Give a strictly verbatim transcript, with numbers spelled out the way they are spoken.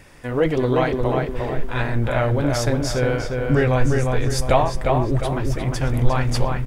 A regular light bulb, and uh, when the sensor realizes that it's dark, it will automatically turn the light on.